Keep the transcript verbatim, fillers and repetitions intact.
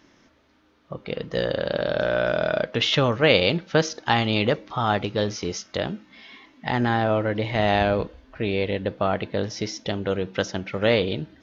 Okay, the to show rain, first I need a particle system, and I already have created the particle system to represent rain.